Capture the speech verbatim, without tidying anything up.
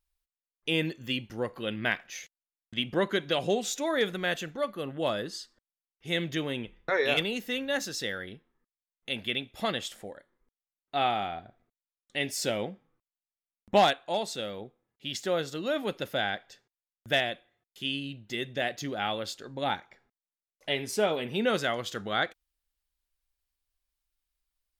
in the Brooklyn match. The Brooklyn, the whole story of the match in Brooklyn was him doing oh, yeah. anything necessary and getting punished for it. Uh, and so, but also, he still has to live with the fact that he did that to Aleister Black. And so, and he knows Aleister Black.